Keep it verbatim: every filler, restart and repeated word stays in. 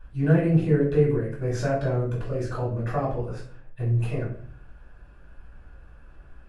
Uniting here at daybreak, they sat down at the place called Metropolis and encamped.